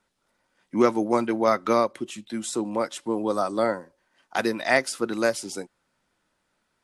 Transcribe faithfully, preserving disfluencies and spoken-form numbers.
You ever wonder why God put you through so much? When will I learn? I didn't ask for the lessons and